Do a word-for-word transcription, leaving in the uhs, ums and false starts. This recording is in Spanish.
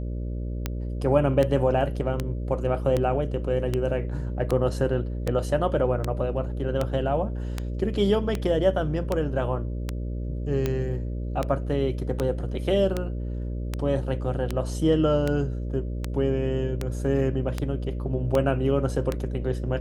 Que bueno, en vez de volar, que van por debajo del agua y te pueden ayudar a, a conocer el, el océano, pero bueno, no podemos respirar debajo del agua. Creo que yo me quedaría también por el dragón. Eh, aparte que te puede proteger, puedes recorrer los cielos, te puede, no sé, me imagino que es como un buen amigo, no sé por qué tengo esa imagen